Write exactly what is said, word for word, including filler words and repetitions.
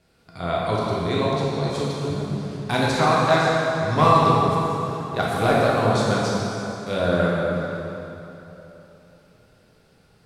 uh, autochtone Nederlanders, om het even zo te noemen. En het gaat echt maanden over. Ja, vergelijk dat nou eens met uh,